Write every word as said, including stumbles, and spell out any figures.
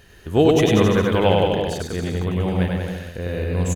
voci non ornitologo, che sapete il cognome, eh, non